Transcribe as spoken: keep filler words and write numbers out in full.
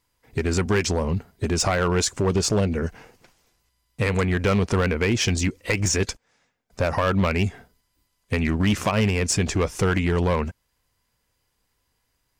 It is a bridge loan. It is higher risk for this lender. And when you're done with the renovations, you exit that hard money and you refinance into a thirty-year loan.